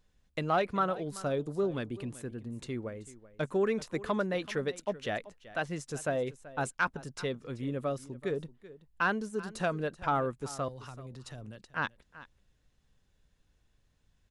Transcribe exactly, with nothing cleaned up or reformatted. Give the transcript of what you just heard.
In like manner also, the will may be considered in two ways. According to the common nature of its object, that is to say, as appetitive of universal good, and as the determinate power of the soul having a determinate act.